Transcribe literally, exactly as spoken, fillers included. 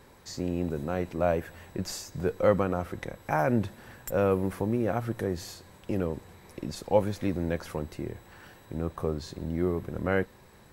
Scene, the nightlife, it's the urban Africa. And um, for me, Africa is, you know, it's obviously the next frontier, you know, because in Europe, in America,